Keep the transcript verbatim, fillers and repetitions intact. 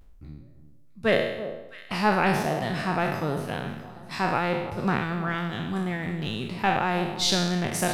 But have I fed them? Have I clothed them? Have I put my arm around them when they're in need? Have I shown them acceptance?